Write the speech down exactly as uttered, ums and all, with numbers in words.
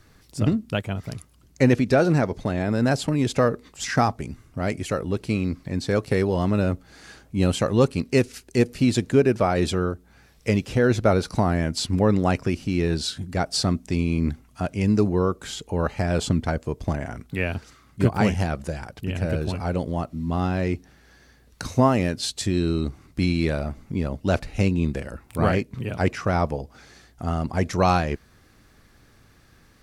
So mm-hmm. that kind of thing. And if he doesn't have a plan, then that's when you start shopping, right? You start looking and say, okay, well, I'm going to, you know, start looking. If if he's a good advisor and he cares about his clients, more than likely he has got something uh, in the works or has some type of plan. Yeah. You know, I have that because yeah, I don't want my clients to be, uh, you know, left hanging there, right? right. Yeah. I travel. Um, I drive.